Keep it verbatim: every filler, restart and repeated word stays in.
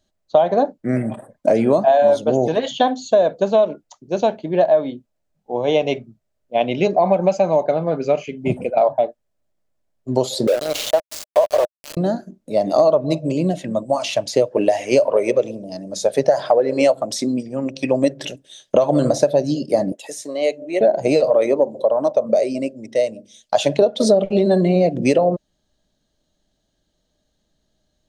صح كده؟ امم ايوه آه بس ليه مظبوط. الشمس بتظهر بتظهر كبيرة قوي وهي نجم؟ يعني ليه القمر مثلا هو كمان ما بيظهرش كبير كده او حاجة؟ بص، لان لينا يعني اقرب نجم لينا في المجموعه الشمسيه كلها، هي قريبه لينا، يعني مسافتها حوالي مية وخمسين مليون كيلو متر. رغم المسافه دي يعني تحس ان هي كبيره، هي قريبه مقارنه باي نجم تاني، عشان كده بتظهر لنا ان هي كبيره.